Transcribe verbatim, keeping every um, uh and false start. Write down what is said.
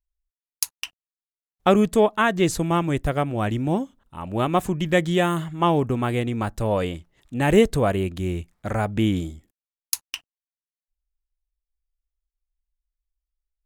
Arutwo a Jesũ mamwĩtaga mwarimũ, amwe amabundithagia maũndũ mageni matoĩ, na rĩtwa rĩngĩ Rabii.